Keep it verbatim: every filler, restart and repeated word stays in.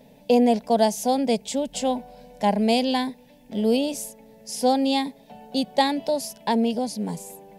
en el corazón de Chucho, Carmela, Luis, Sonia y tantos amigos más.